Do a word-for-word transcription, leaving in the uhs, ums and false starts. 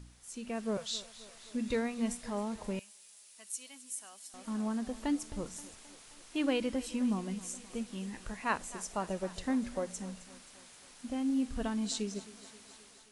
see Gavroche, who during this colloquy had seated himself on one of the fence posts. He waited a few moments, thinking that perhaps his father would turn towards him. Then he put on his shoes again.